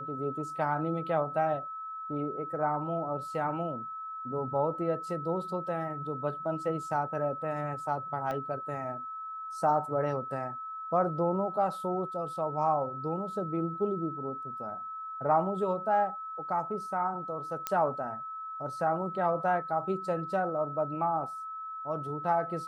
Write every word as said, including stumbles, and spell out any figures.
तो इस कहानी में क्या होता है कि एक रामू और श्यामू दो बहुत ही अच्छे दोस्त होते हैं, जो बचपन से ही साथ रहते हैं, साथ पढ़ाई करते हैं, साथ बड़े होते हैं। पर दोनों का सोच और स्वभाव दोनों से बिल्कुल ही विपरीत होता है। रामू जो होता है वो काफी शांत और सच्चा होता है, और श्यामू क्या होता है काफी चंचल और बदमाश और झूठा किस